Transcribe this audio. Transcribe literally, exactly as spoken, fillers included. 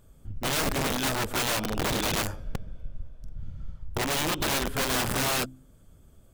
من يهده الله فلا مضل له ومن يضلل فلا هادي